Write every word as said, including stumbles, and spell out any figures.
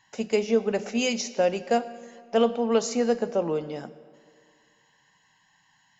Geografia històrica de la població de Catalunya.